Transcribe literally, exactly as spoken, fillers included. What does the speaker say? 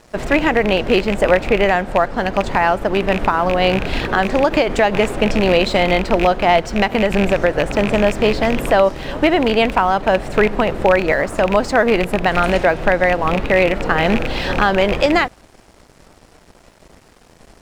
Of three hundred eight patients that were treated on four clinical trials that we've been following um, to look at drug discontinuation and to look at mechanisms of resistance in those patients. So we have a median follow-up of three point four years. So most of our patients have been on the drug for a very long period of time. Um, and in that